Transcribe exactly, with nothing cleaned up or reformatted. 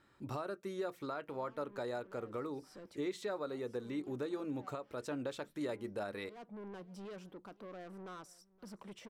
ಭಾರತೀಯ flat water ಕಯಾಕರ್ಗಳು Asia ವಲಯದಲ್ಲಿ ಉದಯೋನ್ಮುಖ ಪ್ರಚಂಡ ಶಕ್ತಿಯಾಗಿದ್ದಾರೆ.